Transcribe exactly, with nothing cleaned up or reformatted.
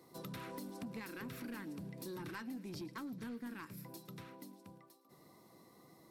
Garraf RAN, la ràdio digital del Garraf.